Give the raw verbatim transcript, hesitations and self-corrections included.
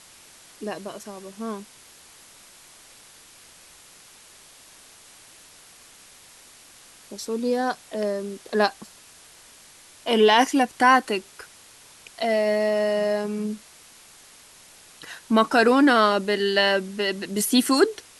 لأ بقى صعبة، ها. فاصوليا، آمم، لأ. الأكلة بتاعتِك آمم، مكرونة بال ب ب بالseafood؟